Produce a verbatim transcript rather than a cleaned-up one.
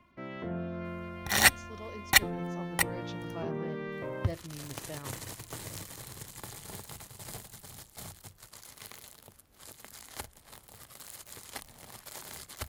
Six little instruments on the bridge of the violin, deadening the sound.